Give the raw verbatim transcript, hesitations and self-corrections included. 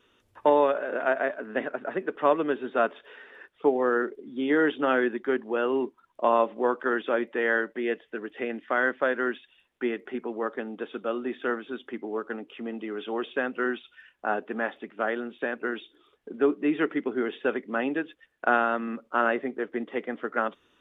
Oh, I, I, I think the problem is is that for years now, the goodwill of workers out there, be it the retained firefighters, be it people working in disability services, people working in community resource centres, uh, domestic violence centres, th- these are people who are civic-minded, um, and I think they've been taken for granted